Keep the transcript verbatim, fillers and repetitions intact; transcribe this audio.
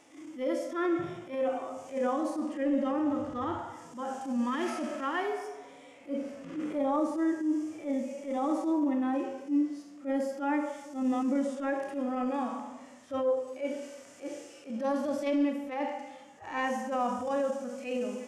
This time it, it also turned on the clock, but to my surprise, it, it also it, it also when I press start, the numbers start to run up. So it, it, it does the same effect as the boiled potato.